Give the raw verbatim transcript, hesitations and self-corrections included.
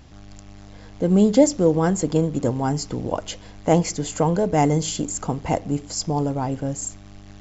The majors will once again be the ones to watch, thanks to stronger balance sheets compared with smaller rivals.